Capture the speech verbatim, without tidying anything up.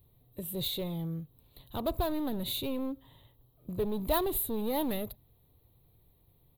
זה שהרבה פעמים אנשים במידה מסוימת